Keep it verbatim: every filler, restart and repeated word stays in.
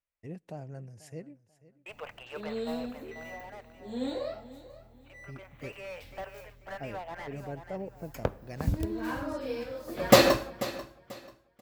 ¿Eres estás hablando en serio? Sí, porque yo pensaba, yo pensé que iba a ganar. Siempre pensé que tarde o temprano iba a ganar. Pero partamos, partamos. ¿Ganaste?